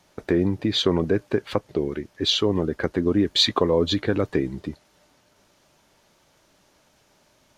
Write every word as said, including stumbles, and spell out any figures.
latenti sono dette fattori e sono le categorie psicologiche latenti.